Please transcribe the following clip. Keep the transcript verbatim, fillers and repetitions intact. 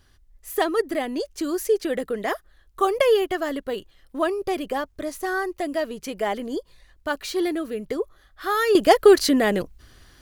సముద్రాన్ని చూసీ చూడకుండా కొండ ఏటవాలుపై ఒంటరిగా ప్రశాంతంగా వీచే గాలిని, పక్షులను వింటూ హాయిగా కూర్చున్నాను.